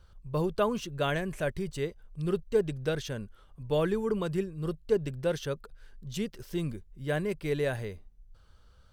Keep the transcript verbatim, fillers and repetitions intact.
बहुतांश गाण्यांसाठीचे नृत्य दिग्दर्शन बॉलिवूडमधील नृत्य दिग्दर्शक जीत सिंग याने केले आहे.